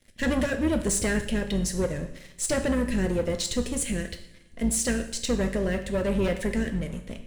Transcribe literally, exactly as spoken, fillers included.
Having got rid of the staff captain's widow, Stepan Arkadyevitch took his hat and stopped to recollect whether he had forgotten anything.